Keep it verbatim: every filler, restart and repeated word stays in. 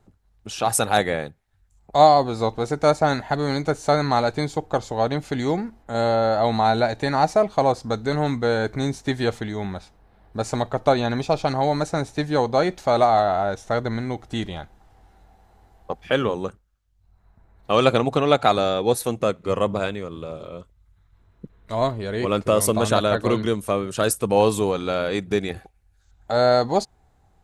مش احسن حاجه يعني. اه اه بالظبط. بس انت مثلا حابب ان انت تستخدم معلقتين سكر صغيرين في اليوم، آه، او معلقتين عسل، خلاص بدلهم باتنين ستيفيا في اليوم مثلا. بس ما تكتر يعني، مش عشان هو مثلا ستيفيا ودايت فلا استخدم منه كتير يعني. طب حلو والله. هقول لك، انا ممكن اقول لك على وصفه انت تجربها يعني، ولا اه يا ولا ريت انت لو اصلا انت ماشي عندك على حاجة قولي. بروجرام فمش عايز تبوظه، ولا ايه الدنيا؟ آه بص،